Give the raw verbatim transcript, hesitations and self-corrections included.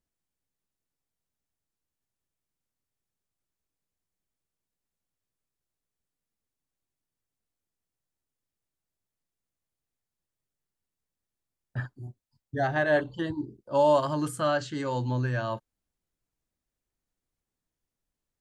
Ya her erkeğin o halı saha şeyi olmalı ya.